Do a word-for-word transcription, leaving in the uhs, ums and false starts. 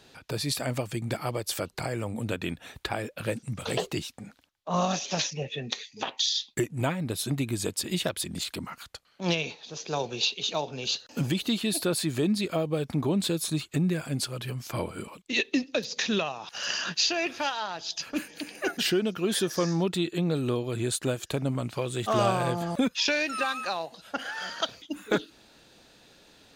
Das ist einfach wegen der Arbeitsverteilung unter den Teilrentenberechtigten. Oh, was ist das denn für ein Quatsch? Äh, nein, das sind die Gesetze. Ich habe sie nicht gemacht. Nee, das glaube ich. Ich auch nicht. Wichtig ist, dass Sie, wenn Sie arbeiten, grundsätzlich N D R eins Radio M V hören. Ja, ist klar. Schön verarscht. Schöne Grüße von Mutti Ingelore. Hier ist Live Tennemann, Vorsicht, oh, live. Schönen Dank auch.